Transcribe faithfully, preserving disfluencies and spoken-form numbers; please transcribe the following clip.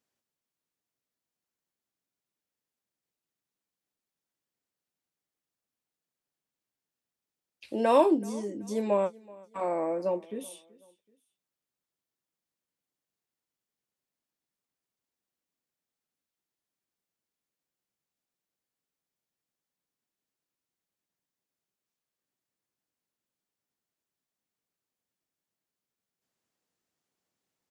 Non, dis dis-moi en plus.